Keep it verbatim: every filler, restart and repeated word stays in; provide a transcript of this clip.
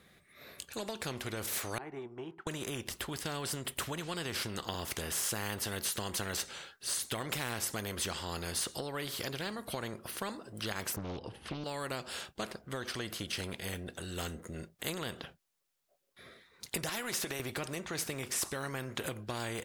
Hello, welcome to the Friday, May twenty-eighth, two thousand twenty-one edition of the SANS Internet Storm Center's Stormcast. My name is Johannes Ulrich, and today I'm recording from Jacksonville, Florida, but virtually teaching in London, England. In Diaries today, we got an interesting experiment by